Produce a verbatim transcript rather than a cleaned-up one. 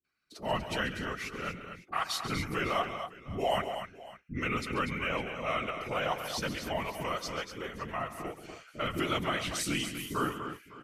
Time change then. Aston Villa one, Middlesbrough nil, uh, the playoff semi-final first leg, bit of a mouthful. Uh, Villa managed to sleep through